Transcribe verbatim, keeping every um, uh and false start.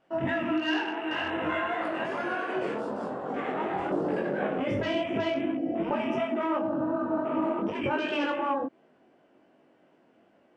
यस्तै यस्तै मैचेको गीतहरू लिएर म